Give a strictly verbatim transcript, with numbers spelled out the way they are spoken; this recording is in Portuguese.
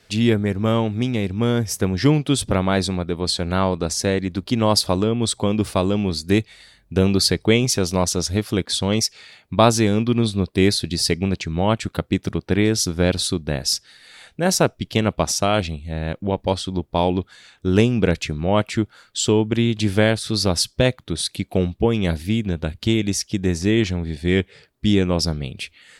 Dia, meu irmão, minha irmã, estamos juntos para mais uma devocional da série Do que nós falamos quando falamos de, dando sequência às nossas reflexões, baseando-nos no texto de Segunda Timóteo, capítulo três, verso dez. Nessa pequena passagem, é, o apóstolo Paulo lembra a Timóteo sobre diversos aspectos que compõem a vida daqueles que desejam viver piedosamente.